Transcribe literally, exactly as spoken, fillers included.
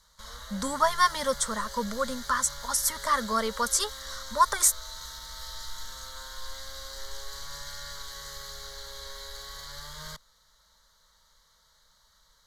दुबईमा मेरो छोराको boarding pass अस्वीकार गरेपछि म त